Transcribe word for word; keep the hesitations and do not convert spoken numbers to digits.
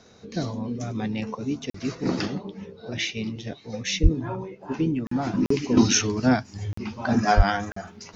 Hagati aho ba maneko b'icyo gihugu bashinja u Bushinwa kuba inyuma y'ubwo bujura bw'amabanga